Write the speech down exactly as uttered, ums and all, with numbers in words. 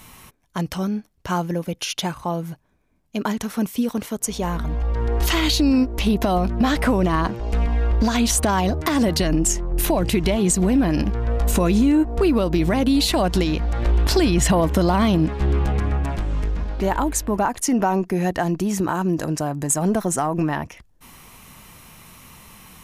Anton Pawlowitsch Tschechow, im Alter von vierundvierzig Jahren. Fashion People Marcona. Lifestyle elegant for today's women. For you, we will be ready shortly. Please hold the line. Der Augsburger Aktienbank gehört an diesem Abend unser besonderes Augenmerk.